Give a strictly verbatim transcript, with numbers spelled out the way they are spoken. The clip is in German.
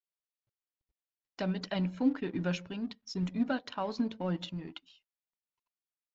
Damit ein Funke überspringt, sind über tausend Volt nötig.